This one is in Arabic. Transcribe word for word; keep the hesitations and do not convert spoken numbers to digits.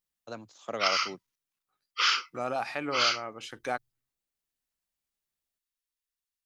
بعد ما تتخرج على طول. لا لا حلو، انا بشجعك.